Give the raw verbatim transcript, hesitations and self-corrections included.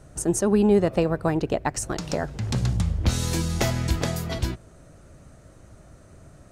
And so we knew that they were going to get excellent care.